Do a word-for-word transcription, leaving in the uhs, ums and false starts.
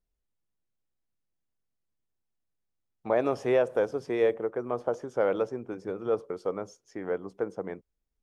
Bueno, sí, hasta eso sí, eh, creo que es más fácil saber las intenciones de las personas si ves los pensamientos.